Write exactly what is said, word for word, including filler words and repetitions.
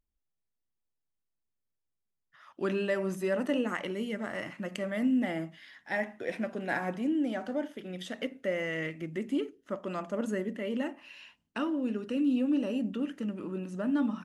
وال- والزيارات العائلية بقى احنا كمان آه، أنا- احنا كنا قاعدين يعتبر في يعني في شقة آه، جدتي، فكنا نعتبر زي بيت عيلة. أول وتاني يوم العيد دول كانوا بيبقوا بالنسبة لنا